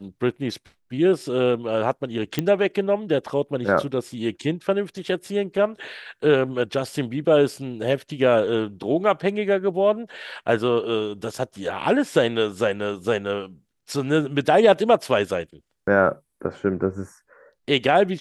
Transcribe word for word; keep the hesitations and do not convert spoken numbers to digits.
Britney Spears, ähm, hat man ihre Kinder weggenommen, der traut man nicht zu, Ja, dass sie ihr Kind vernünftig erziehen kann. Ähm, Justin Bieber ist ein heftiger äh, Drogenabhängiger geworden. Also äh, das hat ja alles seine, seine, seine, so eine Medaille hat immer zwei Seiten. ja, das stimmt. Das ist, Egal wie